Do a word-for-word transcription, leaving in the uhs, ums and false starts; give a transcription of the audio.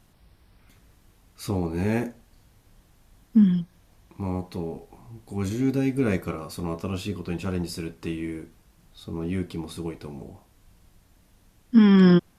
そうね。うん。まああとごじゅう代ぐらいからその新しいことにチャレンジするっていうその勇気もすごいと思うわ。うん。